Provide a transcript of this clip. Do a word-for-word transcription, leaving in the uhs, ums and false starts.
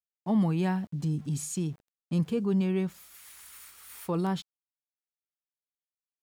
ụmụ ya dị isii nke gụnyere Folashade